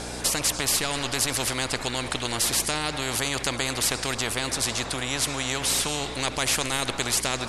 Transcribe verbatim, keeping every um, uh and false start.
bastante especial no desenvolvimento econômico do nosso estado. Eu venho também do setor de eventos e de turismo e eu sou um apaixonado pelo estado